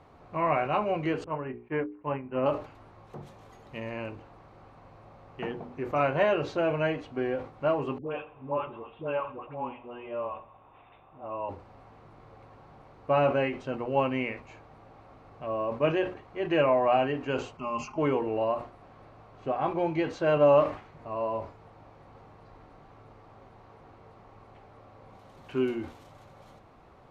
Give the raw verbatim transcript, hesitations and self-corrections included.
Alright, I'm going to get some of these chips cleaned up, and it, if I had had a seven eighths bit, that was a bit much of a step between the uh, uh, five eighths and the one inch. Uh, but it, it did alright, it just uh, squealed a lot. So I'm going to get set up uh, to